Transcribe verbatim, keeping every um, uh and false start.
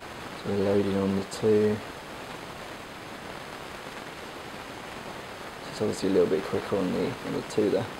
So we're loading on the two. It's obviously a little bit quicker on the on the two there.